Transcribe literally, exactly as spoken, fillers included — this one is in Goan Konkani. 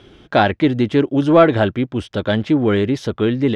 कारकिर्दीचेर उजवाड घालपी पुस्तकांची वळेरी सकयल दिल्या.